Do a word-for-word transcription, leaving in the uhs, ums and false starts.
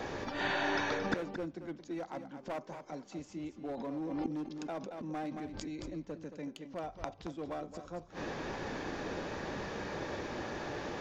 بريزيدنت قبطي عبد الفتاح السيسي بوغنو نتاب ماي قبطي انت تتنكفا ابتزو بالزخط